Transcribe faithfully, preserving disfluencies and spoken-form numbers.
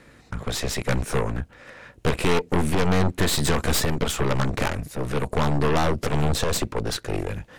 a qualsiasi canzone, perché ovviamente si gioca sempre sulla mancanza, ovvero quando l'altro non c'è si può descrivere.